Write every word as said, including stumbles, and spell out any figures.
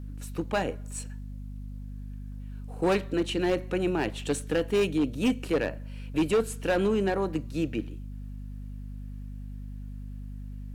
вступается. Хольт начинает понимать, что стратегия Гитлера ведет страну и народ к гибели.